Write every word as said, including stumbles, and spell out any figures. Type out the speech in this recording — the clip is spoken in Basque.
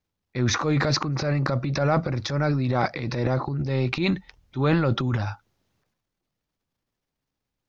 Eusko ikaskuntzaren kapitala pertsonak dira eta erakundeekin duen lotura.